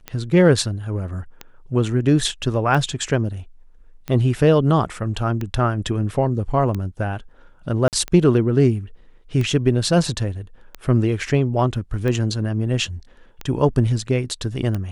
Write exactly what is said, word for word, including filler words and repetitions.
His garrison, however, was reduced to the last extremity, and he failed not from time to time to inform the Parliament that, unless speedily relieved, he should be necessitated, from the extreme want of provisions and ammunition, to open his gates to the enemy.